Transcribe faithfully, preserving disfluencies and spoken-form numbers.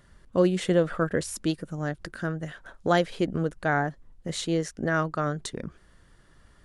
Oh, you should have heard her speak of the life to come, the life hidden with God that she is now gone to.